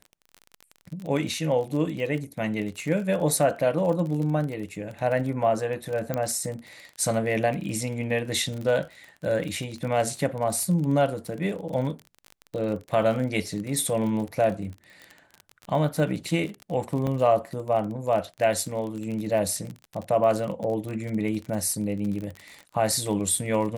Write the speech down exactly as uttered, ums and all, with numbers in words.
O işin olduğu yere gitmen gerekiyor ve o saatlerde orada bulunman gerekiyor. Herhangi bir mazeret üretemezsin. Sana verilen izin günleri dışında e, işe gitmemezlik yapamazsın. Bunlar da tabii onu e, paranın getirdiği sorumluluklar diyeyim. Ama tabii ki okulun rahatlığı var mı? Var. Dersin olduğu gün girersin. Hatta bazen olduğu gün bile gitmezsin dediğin gibi. Halsiz olursun, yorgun